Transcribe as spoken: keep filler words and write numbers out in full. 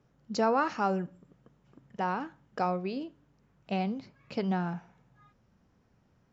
Jawaharlal Gauri and Ketna